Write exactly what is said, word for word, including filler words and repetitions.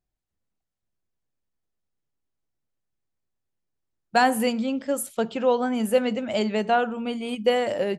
Ben Zengin Kız Fakir Oğlan'ı izlemedim. Elveda Rumeli'yi de e,